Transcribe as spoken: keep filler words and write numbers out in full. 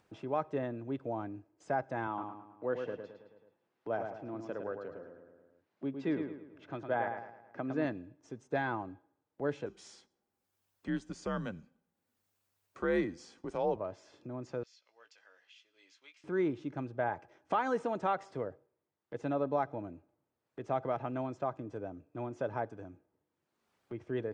She walked in week one, sat down, worshipped, left. No one said a word to her. Week two, she comes back, comes in, sits down, worships. Here's the sermon. Praise with all of us. No one says a word to her. She leaves. Week three, she comes back. Finally, someone talks to her. It's another black woman. They talk about how no one's talking to them. No one said hi to them. Week three, they